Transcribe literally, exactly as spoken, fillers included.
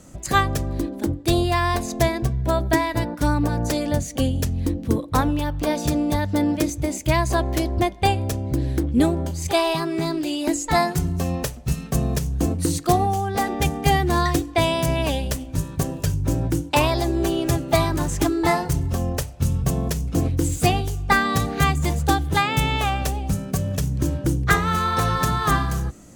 Træt, fordi jeg er spændt på, hvad der kommer til at ske. På om jeg bliver genert, men hvis det sker, så pyt med det. Nu skal jeg nemlig afsted. Skolen begynder i dag. Alle mine venner skal med. Se, der er hejst et stort flag. Ah.